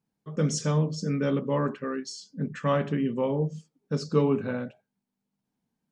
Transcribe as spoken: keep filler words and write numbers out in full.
themselves in their laboratories and try to evolve as Gold had.